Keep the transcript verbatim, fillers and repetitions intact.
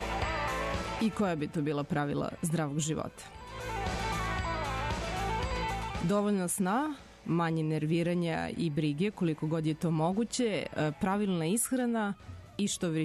I koja bi to bila pravila zdravog života? Dovoljno sna, manje nerviranja i brige koliko god je to moguće, pravilna ishrana i što